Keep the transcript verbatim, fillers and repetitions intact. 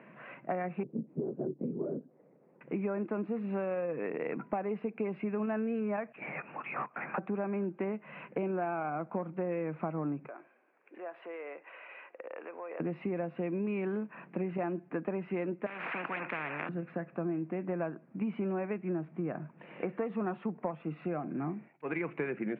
Yo entonces eh, parece que he sido una niña que murió prematuramente en la corte faraónica. De hace, eh, le voy a decir, hace mil trescientos cincuenta años exactamente, de la diecinueve dinastía. Esta es una suposición, ¿no? ¿Podría usted definir